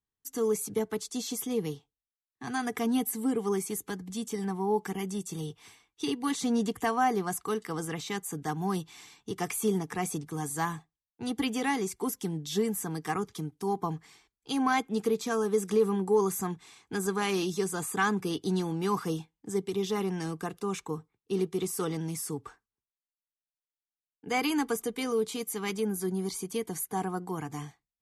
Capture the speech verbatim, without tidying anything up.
чувствовала себя почти счастливой. Она, наконец, вырвалась из-под бдительного ока родителей. Ей больше не диктовали, во сколько возвращаться домой и как сильно красить глаза. Не придирались к узким джинсам и коротким топам. И мать не кричала визгливым голосом, называя ее засранкой и неумехой за пережаренную картошку или пересоленный суп. Дарина поступила учиться в один из университетов старого города.